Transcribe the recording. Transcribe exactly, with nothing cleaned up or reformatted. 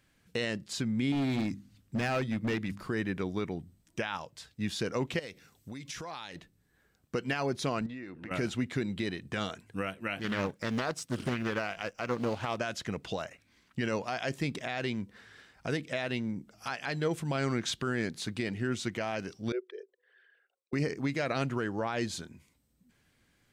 And to me, now you've maybe created a little doubt. You said, okay, we tried, but now it's on you because right. we couldn't get it done. Right, right. You know, and that's the thing that I, I don't know how that's going to play. You know, I, I think adding, I think adding, I, I know from my own experience, again, here's the guy that lived it. We we got Andre Rison